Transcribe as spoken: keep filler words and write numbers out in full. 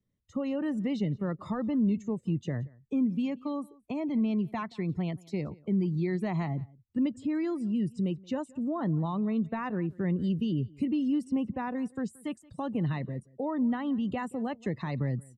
Toyota's vision for a carbon-neutral future, in vehicles and in manufacturing plants too, in the years ahead. The materials used to make just one long-range battery for an E V could be used to make batteries for six plug-in hybrids or ninety gas-electric hybrids.